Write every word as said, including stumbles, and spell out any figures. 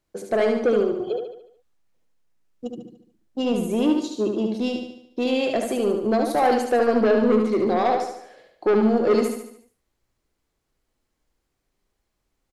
para entender que, que existe e que, que, assim, não só eles estão andando entre nós, como eles